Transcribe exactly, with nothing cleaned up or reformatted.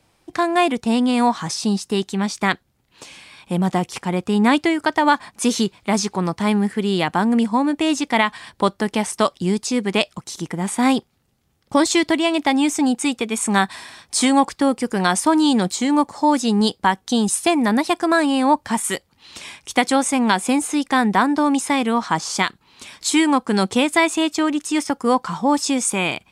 考える提言を発信していきました。えまだ聞かれていないという方は、ぜひラジコのタイムフリーや番組ホームページから、ポッドキャスト、YouTube でお聞きください。今週取り上げたニュースについてですが、中国当局がソニーの中国法人に罰金せんななひゃくまんえんを課す。北朝鮮が潜水艦弾道ミサイルを発射。中国の経済成長率予測を下方修正。